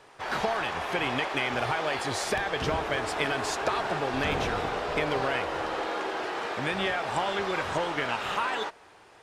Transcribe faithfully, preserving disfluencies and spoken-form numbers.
Carnage, a fitting nickname that highlights his savage offense and unstoppable nature in the ring. And then you have Hollywood Hogan, a high